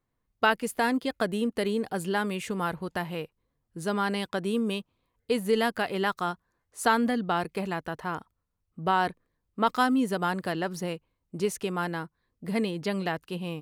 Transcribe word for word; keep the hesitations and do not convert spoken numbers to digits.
पाकिस्तान के क़दीम तरीन अज़ला में शुमार होता है ज़माने क़दीम में इस ज़िला का इलाक़ा सांदल बार कहलाता था बार मक़ामी ज़बान का लफ़्ज़ है जिसके माना घने जंगलात के हैं।